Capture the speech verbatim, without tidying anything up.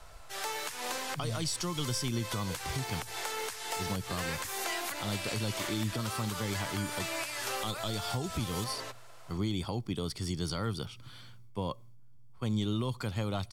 I, I struggle to see Luke Donald pick him, is my problem. And I, I like he's going to find it very hard. I, I hope he does. I really hope he does, because he deserves it. But when you look at how that